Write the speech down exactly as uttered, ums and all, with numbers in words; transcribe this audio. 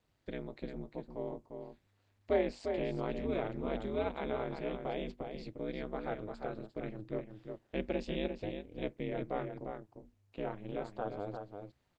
Creemos que es un poco, pues, que no ayuda, no ayuda al avance del país, porque sí podrían bajar las tasas. Por ejemplo, el presidente le pide al banco que bajen las tasas